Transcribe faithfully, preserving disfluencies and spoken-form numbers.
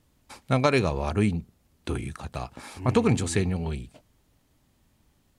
流れが悪いという方、まあ、特に女性に多い